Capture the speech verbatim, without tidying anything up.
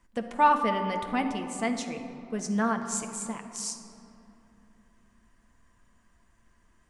The Prophet in the twentieth century was not a success.